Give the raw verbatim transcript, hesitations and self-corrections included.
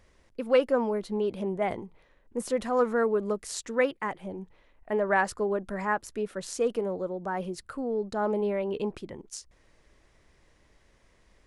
If Wakem were to meet him then, Mister Tulliver would look straight at him, and the rascal would perhaps be forsaken a little by his cool, domineering impudence.